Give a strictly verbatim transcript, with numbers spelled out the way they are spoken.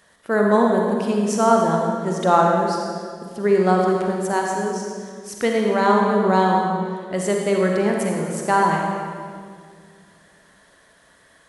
For a moment the king saw them, his daughters, the three lovely princesses, spinning round and round as if they were dancing in the sky.